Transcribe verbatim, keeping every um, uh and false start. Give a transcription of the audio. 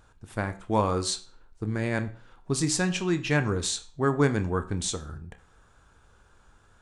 The fact was, the man was essentially generous where women were concerned.